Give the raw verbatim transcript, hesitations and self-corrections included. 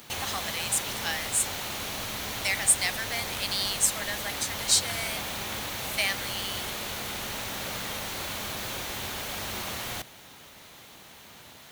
the holidays because there has never been any sort of like tradition, family.